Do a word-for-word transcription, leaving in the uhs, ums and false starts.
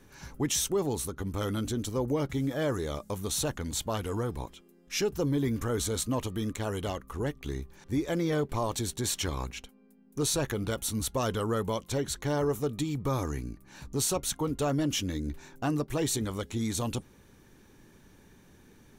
which swivels the component into the working area of the second spider robot. Should the milling process not have been carried out correctly, the N E O part is discharged. The second Epson spider robot takes care of the deburring, the subsequent dimensioning, and the placing of the keys onto